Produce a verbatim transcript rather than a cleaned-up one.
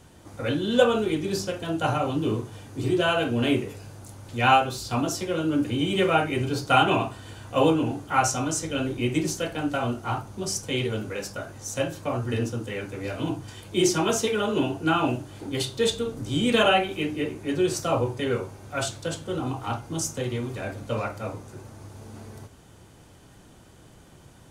ಅವೆಲ್ಲವನ್ನು ಎದುರಿಸತಕ್ಕಂತಹ ಒಂದು ಹಿರಿದಾದ ಗುಣ ಇದೆ. ಯಾರು ಸಮಸ್ಯೆಗಳನ್ನು ಧೈರ್ಯವಾಗಿ ಎದುರಿಸ್ತಾನೋ ಅವನು ಆ ಸಮಸ್ಯೆಗಳನ್ನು ಎದುರಿಸ್ತಕ್ಕಂಥ ಒಂದು ಆತ್ಮಸ್ಥೈರ್ಯವನ್ನು ಬೆಳೆಸ್ತಾನೆ. ಸೆಲ್ಫ್ ಕಾನ್ಫಿಡೆನ್ಸ್ ಅಂತ ಹೇಳ್ತೇವೆ. ಯಾರು ಈ ಸಮಸ್ಯೆಗಳನ್ನು ನಾವು ಎಷ್ಟೆಷ್ಟು ಧೀರರಾಗಿ ಎದುರಿಸ್ತಾ ಹೋಗ್ತೇವೋ ಅಷ್ಟಷ್ಟು ನಮ್ಮ ಆತ್ಮಸ್ಥೈರ್ಯವು ಜಾಗೃತವಾಗ್ತಾ ಹೋಗ್ತದೆ.